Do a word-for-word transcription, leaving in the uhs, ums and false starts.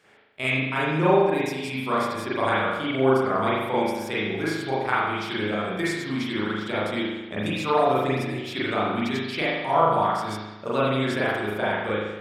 And I know that it's easy for us to sit behind our keyboards and our microphones to say, well, this is what Calvin should have done, and this is who he should have reached out to, and these are all the things that he should have done. We just check our boxes eleven years after the fact. But